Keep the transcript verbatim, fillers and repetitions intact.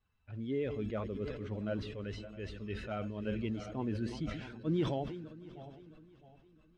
dernier regarde votre journal sur la situation des femmes en Afghanistan, mais aussi en Iran.